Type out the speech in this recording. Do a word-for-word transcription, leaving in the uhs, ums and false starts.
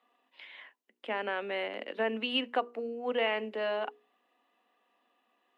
क्या नाम है, रणवीर कपूर एंड